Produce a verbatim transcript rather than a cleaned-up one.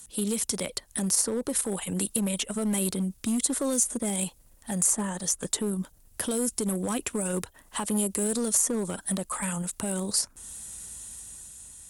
He lifted it and saw before him the image of a maiden beautiful as the day and sad as the tomb, clothed in a white robe, having a girdle of silver and a crown of pearls.